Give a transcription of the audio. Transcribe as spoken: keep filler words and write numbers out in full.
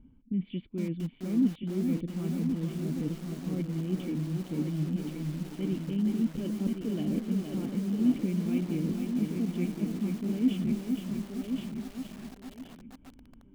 Mister Squares was so much moved at the contemplation of this hard nature Mister that he angrily put up the letter and sought in Lutheran ideas a subject of consolation.